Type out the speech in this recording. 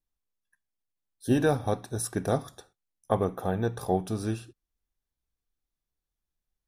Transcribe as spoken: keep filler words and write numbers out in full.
Jeder hat es gedacht, aber keiner traute sich.